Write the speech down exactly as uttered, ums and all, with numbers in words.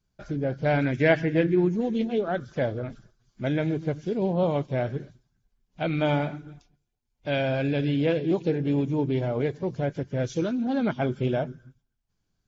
إذا كان جاحدا لوجوبها يعد كافرا، من لم يكفره فهو كافر. أما آه الذي يقر بوجوبها ويتركها تكاسلا هذا محل خلاف.